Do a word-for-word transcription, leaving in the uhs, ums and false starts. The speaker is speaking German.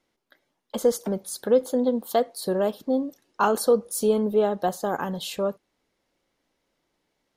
Es ist mit spritzendem Fett zu rechnen, also ziehen wir besser eine Short.